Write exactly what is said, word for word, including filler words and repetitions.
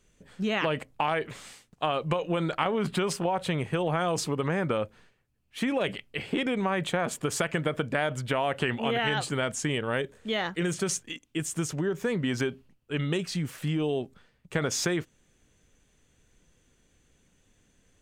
Yeah. Like, I, uh, but when I was just watching Hill House with Amanda, she, like, hid in my chest the second that the dad's jaw came unhinged yeah. in that scene, right? Yeah. And it's just, it's this weird thing because it, it makes you feel kind of safe.